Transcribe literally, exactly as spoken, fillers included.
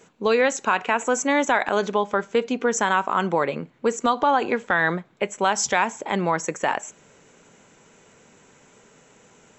Lawyerist podcast listeners are eligible for fifty percent off onboarding. With Smokeball at your firm, it's less stress and more success.